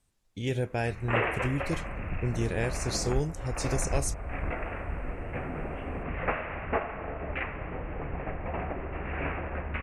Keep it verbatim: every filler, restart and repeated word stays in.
Ihre beiden Brüder und ihr erster Sohn hat sie das Asperger